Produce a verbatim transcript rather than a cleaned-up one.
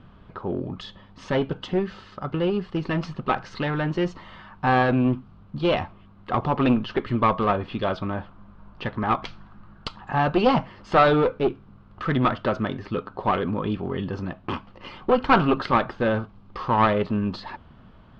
called Sabertooth, I believe. These lenses, the black sclera lenses. Um, yeah, I'll pop a link in the description bar below if you guys want to check them out. Uh, but yeah, so it pretty much does make this look quite a bit more evil, really, doesn't it? Well, it kind of looks like the pride and